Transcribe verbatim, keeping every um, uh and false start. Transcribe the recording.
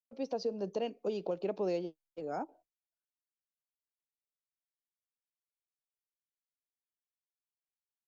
estación de tren. Oye, cualquiera podría llegar.